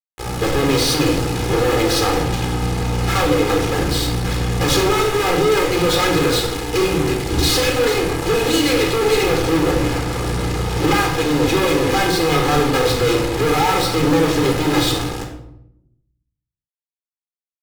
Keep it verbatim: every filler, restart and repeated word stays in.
that they may see the warning sign. How many, my friends? And so while we are here in Los Angeles, in savoring the meaning, the true meaning of freedom, laughing, enjoying, dancing on Valentine's Day, we are asking more Filipinos